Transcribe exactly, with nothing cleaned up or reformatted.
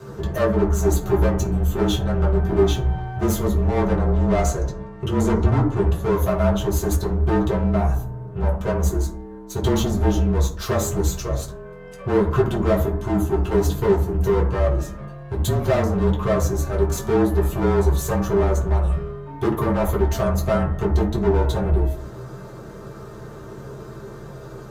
ever exist preventing inflation and manipulation. This was more than a new asset. It was a blueprint for a financial system built on math, not promises. Satoshi's vision was trustless trust, where cryptographic proof replaced faith in third parties. The two thousand eight crisis had exposed the flaws of centralized money. Bitcoin offered a transparent, predictable alternative.